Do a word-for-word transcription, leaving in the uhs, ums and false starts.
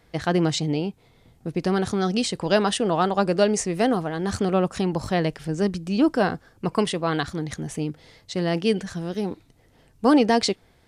אחד עם השני, ופתאום אנחנו נרגיש שקורה משהו נורא נורא גדול מסביבנו, אבל אנחנו לא לוקחים בו חלק, וזה בדיוק המקום שבו אנחנו נכנסים, של להגיד, חברים, בואו נדאג